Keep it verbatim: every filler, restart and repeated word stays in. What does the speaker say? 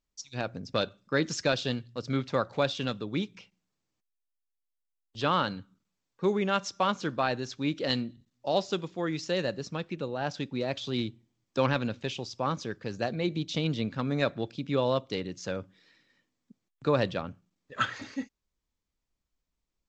see what happens. But great discussion. Let's move to our question of the week. John, who are we not sponsored by this week? And also, before you say that, this might be the last week we actually don't have an official sponsor, because that may be changing coming up. We'll keep you all updated. So go ahead, John.